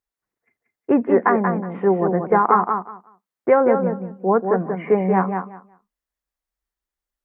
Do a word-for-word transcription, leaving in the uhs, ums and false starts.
一直爱你是我的骄傲，丢了你我怎么炫耀？